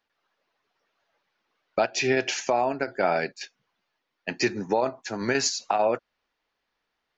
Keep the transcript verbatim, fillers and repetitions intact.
But she had found a guide, and didn't want to miss out